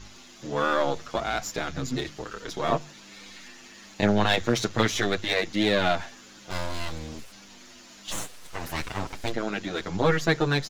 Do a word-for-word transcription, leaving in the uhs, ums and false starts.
world-class downhill skateboarder as well. And when I first approached her with the idea, um, I was like, oh, I think I want to do like a motorcycle next